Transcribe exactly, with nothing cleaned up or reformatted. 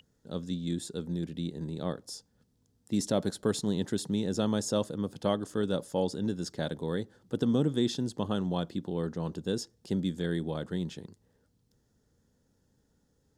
of the use of nudity in the arts. These topics personally interest me, as I myself am a photographer that falls into this category, but the motivations behind why people are drawn to this can be very wide-ranging.